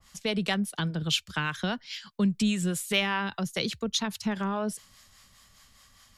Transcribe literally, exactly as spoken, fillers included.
Das wäre die ganz andere Sprache. Und dieses sehr aus der Ich-Botschaft heraus,